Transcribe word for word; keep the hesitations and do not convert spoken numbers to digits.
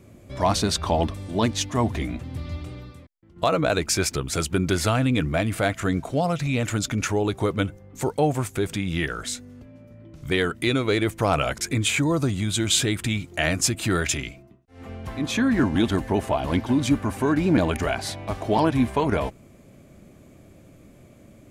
process called light stroking. Automatic Systems has been designing and manufacturing quality entrance control equipment for over fifty years. Their innovative products ensure the user's safety and security. Ensure your Realtor profile includes your preferred email address, a quality photo,